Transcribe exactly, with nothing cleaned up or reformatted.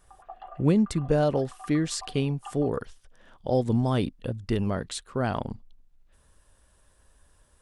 When to battle fierce came forth all the might of Denmark's crown.